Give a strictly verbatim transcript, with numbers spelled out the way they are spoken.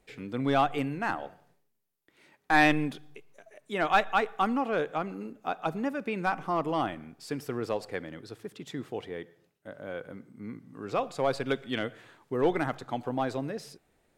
than we are in now. And, you know, I, I, I'm not a, I'm, I've never been that hard line since the results came in. It was a fifty-two forty-eight uh, um, result. So I said, look, you know, we're all going to have to compromise on this.